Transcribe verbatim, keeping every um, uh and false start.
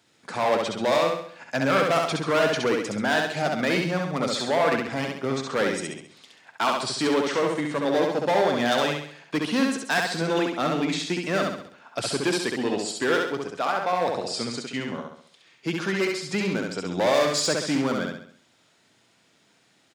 College of Love, and they're about to graduate to madcap mayhem when a sorority prank goes crazy. Out to steal a trophy from a local bowling alley, the kids accidentally unleash the imp, a sadistic little spirit with a diabolical sense of humor. He creates demons and loves sexy women.